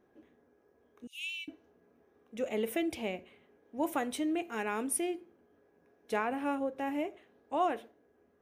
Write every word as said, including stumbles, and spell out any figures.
ये जो एलिफेंट है वो फंक्शन में आराम से जा रहा होता है और